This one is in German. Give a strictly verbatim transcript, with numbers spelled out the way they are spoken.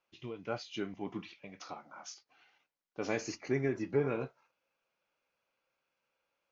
nicht nur in das Gym, wo du dich eingetragen hast. Das heißt, ich klingel die Bimmel